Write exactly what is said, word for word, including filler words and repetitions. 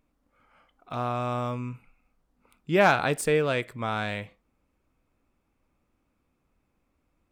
Um, yeah, I'd say like my